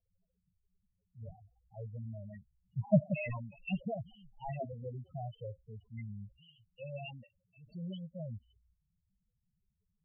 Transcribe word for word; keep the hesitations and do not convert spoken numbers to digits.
Yeah, I was in a moment. and I had to really process this news. And it's a real thing.